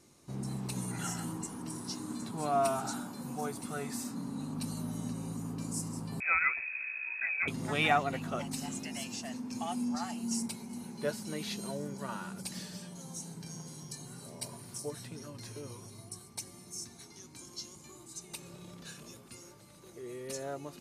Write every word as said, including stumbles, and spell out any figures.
to uh, boy's place. Way out in the cut. Destination on right. Destination on right. fourteen oh two. Yeah, must